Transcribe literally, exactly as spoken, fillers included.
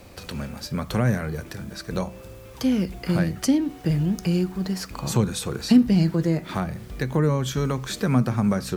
だと思います。今トライアルでやってるんですけど、で、えーはい、全編英語ですか？そうですそうです。全編英語で、はい、でこれを収録してまた販売す